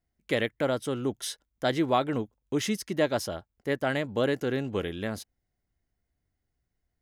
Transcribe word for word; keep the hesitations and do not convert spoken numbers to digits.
कॅरॅक्टराचो looks, ताची वागणूक अशीच कित्याक आसा, तें ताणें बरे तरेन बरयल्लें आसा.